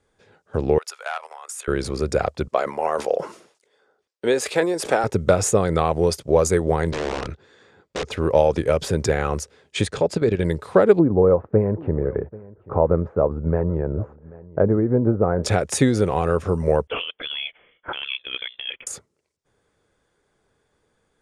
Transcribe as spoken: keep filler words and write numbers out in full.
Her Lords of Avalon series was adapted by Marvel. Miss Kenyon's path to best-selling novelist was a winding one, but through all the ups and downs, she's cultivated an incredibly loyal fan community who call themselves Menions, and who even designed tattoos in honor of her more